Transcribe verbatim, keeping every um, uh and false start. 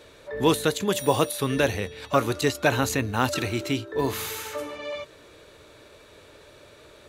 वो सचमुच बहुत सुंदर है और वो जिस तरह से नाच रही थी, उफ।